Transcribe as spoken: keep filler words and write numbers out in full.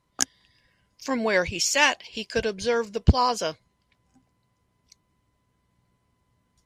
From where he sat he could observe the plaza.